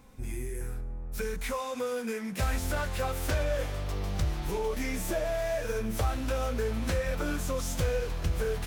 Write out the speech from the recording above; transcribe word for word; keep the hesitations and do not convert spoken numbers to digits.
Hier, willkommen im Geistercafé, wo die Seelen wandern im Nebel so still.